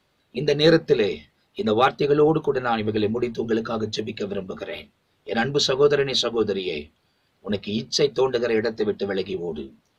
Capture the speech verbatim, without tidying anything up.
இந்த நேரத்திலே இந்த வார்த்தைகளோடு கூட நான் இவைகளை முடித்து உங்களுக்காக ஜெபிக்க விரும்புகிறேன். என் அன்பு சகோதரனே, சகோதரியே, உனக்கு இச்சை தோண்டுகிற இடத்தை விட்டு விலகி ஓடு.